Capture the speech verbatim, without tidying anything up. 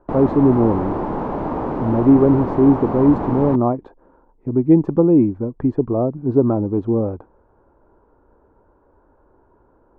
close in the morning, and maybe when he sees the blaze tomorrow night, he'll begin to believe that Peter Blood is a man of his word.